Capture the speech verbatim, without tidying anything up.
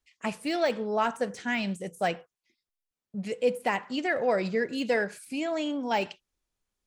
I feel like lots of times it's like, it's that either or. You're either feeling like